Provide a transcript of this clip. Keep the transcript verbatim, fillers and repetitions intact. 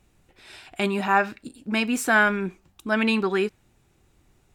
and you have maybe some limiting beliefs,